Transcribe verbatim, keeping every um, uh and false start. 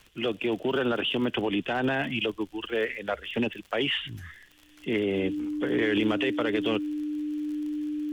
lo que ocurre en la región metropolitana y lo que ocurre en las regiones del país. Eh, el INMATEI, para que todo